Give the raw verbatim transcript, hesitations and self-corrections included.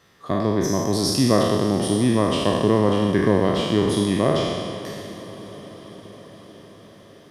Handlowiec ma pozyskiwać, potem obsługiwać, fakturować, indykować i obsługiwać.